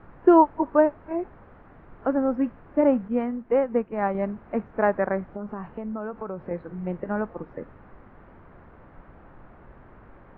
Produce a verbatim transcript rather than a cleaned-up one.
súper, o sea, no soy creyente de que hayan extraterrestres, o sea, es que no lo proceso, mi mente no lo procesa.